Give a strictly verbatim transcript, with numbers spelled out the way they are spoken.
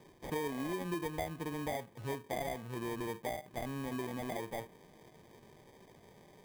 so ಈ ಒಂದು ಗಂಡಾಂತರದಿಂದ ಹೋಗ್ತಾ ಹೋಗೋದು ತನ್ನಲ್ಲಿ ಏನೆಲ್ಲ ಆಯ್ತಾ